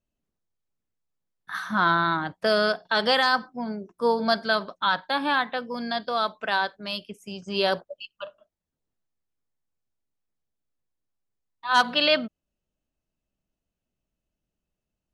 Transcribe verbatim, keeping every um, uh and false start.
हाँ, तो अगर आप उनको मतलब आता है आटा गूंदना, तो आप रात में किसी से या आपके लिए